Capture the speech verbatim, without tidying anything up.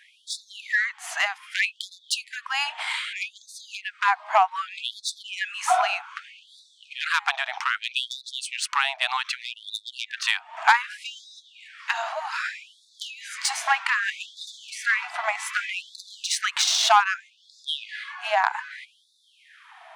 hurts if I eat too quickly. You know, back problem, and me sleep. What happened during private? You're spraying the anointing. Keep it too. I've, oh, it's just like a sign for my stomach. Just like shut up. Yeah.